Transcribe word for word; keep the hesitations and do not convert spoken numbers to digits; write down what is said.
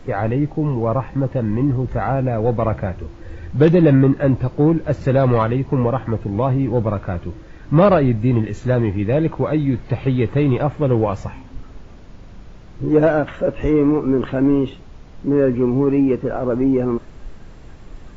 عليكم ورحمة منه تعالى وبركاته، بدلا من أن تقول السلام عليكم ورحمة الله وبركاته. ما رأي الدين الإسلامي في ذلك، وأي التحيتين أفضل وأصح؟ يا أخ فتحي مؤمن خميس من الجمهورية العربية